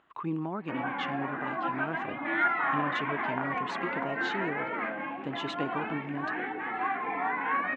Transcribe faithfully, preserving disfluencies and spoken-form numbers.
Queen Morgan in a chamber by King Arthur. And when she heard King Arthur speak of that shield, then she spake openly unto